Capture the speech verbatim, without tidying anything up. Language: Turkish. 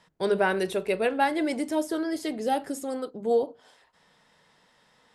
Onu ben de çok yaparım. Bence meditasyonun, işte, güzel kısmını bu.